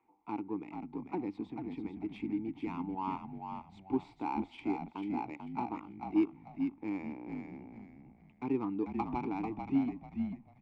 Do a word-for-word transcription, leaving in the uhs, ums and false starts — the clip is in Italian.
argomento. argomento. Adesso semplicemente Adesso ci limitiamo a, a spostarci, andare avanti, eh, arrivando a parlare di, di